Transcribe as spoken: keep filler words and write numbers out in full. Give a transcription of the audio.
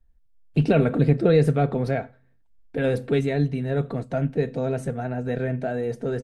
Y claro, la colegiatura ya se paga como sea, pero después ya el dinero constante de todas las semanas de renta, de esto, de